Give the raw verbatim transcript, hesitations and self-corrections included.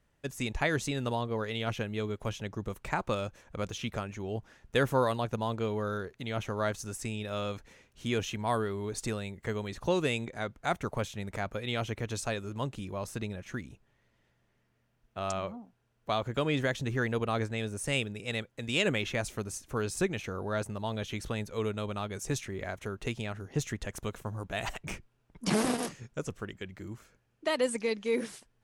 It's the entire scene in the manga where Inuyasha and Myoga question a group of Kappa about the Shikan Jewel. Therefore, unlike the manga where Inuyasha arrives to the scene of Hiyoshimaru stealing Kagome's clothing after questioning the Kappa, Inuyasha catches sight of the monkey while sitting in a tree. Uh, oh. While Kagome's reaction to hearing Nobunaga's name is the same, in the anim- in the anime she asks for this for his signature, whereas in the manga she explains Oda Nobunaga's history after taking out her history textbook from her bag. That's a pretty good goof. That is a good goof.